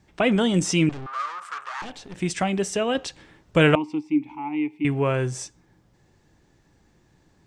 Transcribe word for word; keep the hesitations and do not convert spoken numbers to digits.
five million seemed low for that if he's trying to sell it, but it also seemed high if he was